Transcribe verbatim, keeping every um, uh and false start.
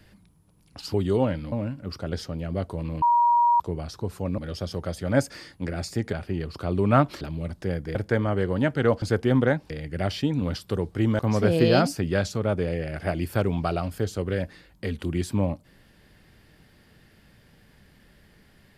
Folló, ¿no? ¿Eh? Euskales soñaba con un vasco fue en numerosas ocasiones Grassi, Grassi Euskalduna, la muerte de Ertema Begoña, pero en septiembre eh, Grassi, nuestro primer, como sí. decías, ya es hora de realizar un balance sobre el turismo